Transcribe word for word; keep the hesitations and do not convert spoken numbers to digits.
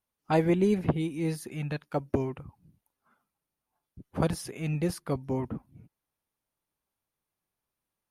I believe he is in that cupboard. What's in this cupboard?